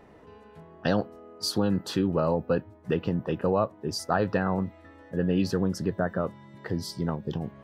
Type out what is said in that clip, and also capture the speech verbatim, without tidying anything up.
I don't swim too well, but they can they go up, they dive down, and then they use their wings to get back up because, you know, they don't